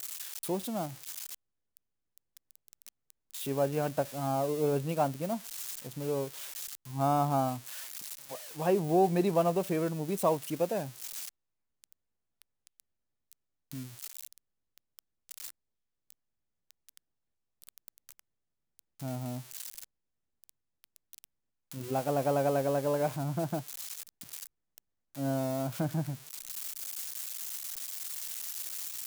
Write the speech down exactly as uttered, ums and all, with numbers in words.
सोचना शिवाजी, हाँ टक हाँ रजनीकांत की ना उसमें जो, हाँ हाँ भाई वो मेरी one of the favourite movie south की, पता है। हम्म, हाँ हाँ लगा लगा लगा लगा लगा लगा हाँ, हाँ,